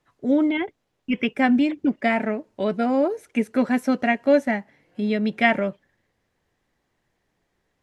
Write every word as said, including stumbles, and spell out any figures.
Una, que te cambien tu carro, o dos, que escojas otra cosa. Y yo, mi carro.